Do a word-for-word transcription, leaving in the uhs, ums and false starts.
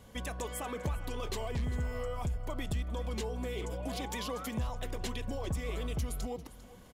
Ведь я тот самый поддулокальный. Победить новый ноунейм. Уже вижу финал, это будет мой день. Я не чувствую